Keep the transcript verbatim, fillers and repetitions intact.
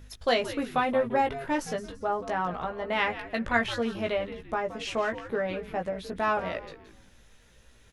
place, we find a red crescent well down on the neck and partially hidden by the short gray feathers about it.